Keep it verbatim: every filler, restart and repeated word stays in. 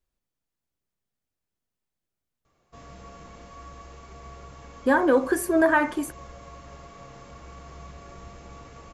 Yani o kısmını herkes